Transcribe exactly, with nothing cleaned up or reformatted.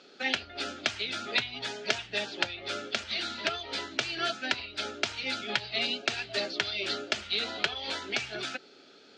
If you ain't got that swing, it don't mean a thing. If you ain't got that swing, it don't mean a thing.